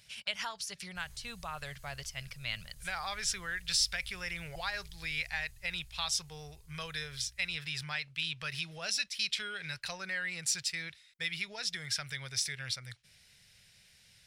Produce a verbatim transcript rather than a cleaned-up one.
it helps if you're not too bothered by the Ten Commandments. Now, obviously, we're just speculating wildly at any possible motives any of these might be, but he was a teacher in a culinary institute. Maybe he was doing something with a student or something.